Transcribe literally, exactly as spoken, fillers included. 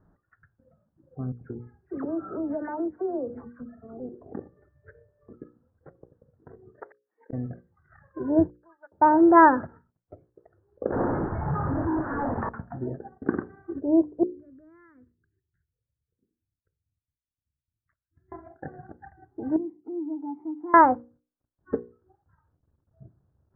One, two. This is a monkey. Panda. This is a panda. Yeah. This is a bear. This is a giraffe.